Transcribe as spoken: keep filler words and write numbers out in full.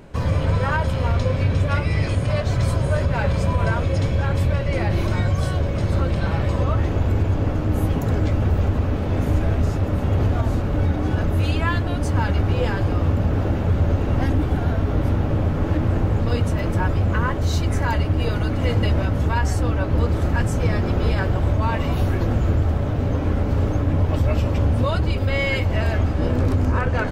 Rádio, mówił zamknij pierwszy super dali, sporamy transfery animacji. Piano, Charlie, piano. მოიცეცამი ათში ცალი გიო რო თენდება ვასო რა ოთხკაციანი მეანო ხვარი მოდი მე არ